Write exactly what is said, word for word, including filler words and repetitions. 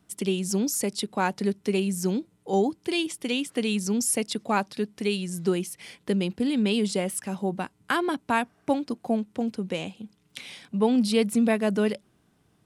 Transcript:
três um sete quatro três um ou três três três um sete quatro três dois. Também pelo e-mail jessica arroba amapar ponto com ponto br. Bom dia, desembargador